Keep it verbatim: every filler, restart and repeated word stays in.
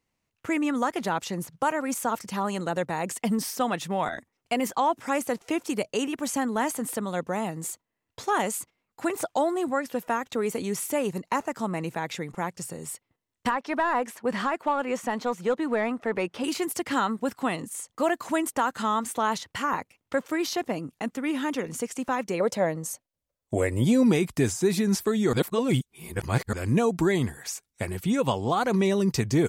premium luggage options, buttery soft Italian leather bags, and so much more. And is all priced at fifty to eighty percent less than similar brands. Plus, Quince only works with factories that use safe and ethical manufacturing practices. Pack your bags with high-quality essentials you'll be wearing for vacations to come with Quince. Go to quince.com slash pack for free shipping and three sixty-five day returns. When you make decisions for your family, you make the no-brainers. And if you have a lot of mailing to do,